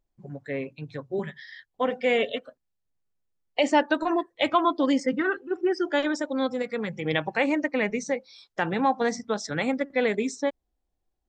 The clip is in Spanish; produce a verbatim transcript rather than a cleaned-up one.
como que en qué ocurre. Porque es, exacto, como, es como tú dices, yo, yo pienso que hay veces que uno no tiene que mentir, mira, porque hay gente que le dice, también vamos a poner situaciones, hay gente que le dice